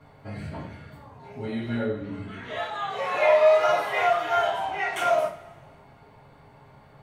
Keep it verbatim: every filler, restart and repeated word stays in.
Will you marry me?